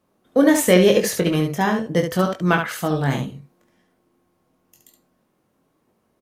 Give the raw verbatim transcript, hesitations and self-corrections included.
una serie experimental de Todd McFarlane.